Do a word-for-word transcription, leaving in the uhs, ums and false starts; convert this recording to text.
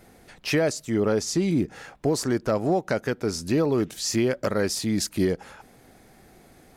частью России после того, как это сделают все российские